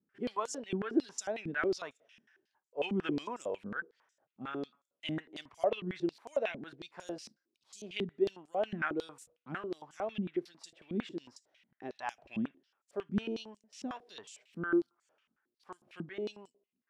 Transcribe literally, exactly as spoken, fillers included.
It wasn't. It wasn't a signing that I was like over the moon over. Um, and and part of the reason for that was because he had been run out of I don't know how many different situations at that point for being selfish, for for for being